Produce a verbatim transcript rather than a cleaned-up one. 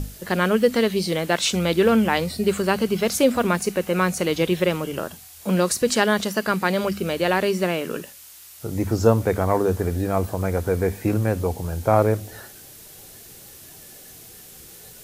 Pe canalul de televiziune, dar și în mediul online, sunt difuzate diverse informații pe tema înțelegerii vremurilor. Un loc special în această campanie multimedia are Israelul. Difuzăm pe canalul de televiziune Alfa Omega T V filme, documentare,